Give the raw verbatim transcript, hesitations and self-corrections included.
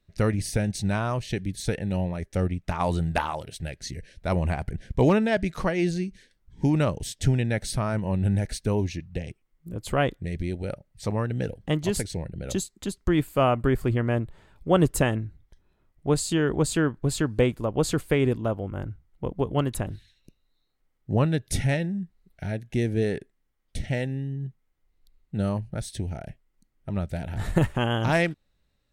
thirty cents now should be sitting on like thirty thousand dollars next year. That won't happen. But wouldn't that be crazy? Who knows? Tune in next time on the next Doja Day. That's right. Maybe it will. Somewhere in the middle. And just, I'll take somewhere in the middle. Just just brief uh, briefly here, man. One to ten. What's your what's your what's your baked level? What's your faded level, man? What what one to ten? One to ten, I'd give it ten. No, that's too high. I'm not that high. I'm